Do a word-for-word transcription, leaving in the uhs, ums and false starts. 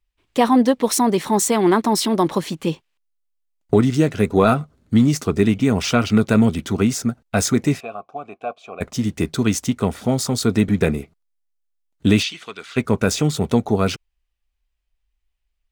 quarante-deux pour cent des Français ont l'intention d'en profiter. Olivia Grégoire, ministre déléguée en charge notamment du tourisme, a souhaité faire un point d'étape sur l'activité touristique en France en ce début d'année. Les chiffres de fréquentation sont encourageants.